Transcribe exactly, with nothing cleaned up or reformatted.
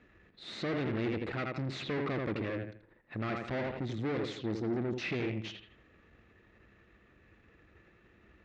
Suddenly the captain spoke up again, and I thought his voice was a little changed.